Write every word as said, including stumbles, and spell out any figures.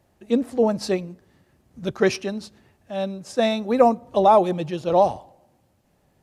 influencing the Christians and saying, we don't allow images at all.